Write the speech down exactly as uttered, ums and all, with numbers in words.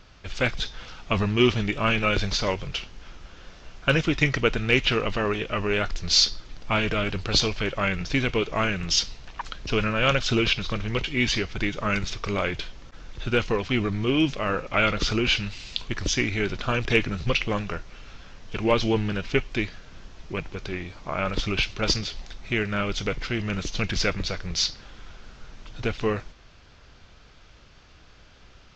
effect of removing the ionizing solvent. And if we think about the nature of our, re our reactants, iodide and persulfate ions, these are both ions. So in an ionic solution it's going to be much easier for these ions to collide. So therefore if we remove our ionic solution, we can see here the time taken is much longer. It was one minute fifty with, with the ionic solution present. Here now it's about three minutes twenty-seven seconds. So therefore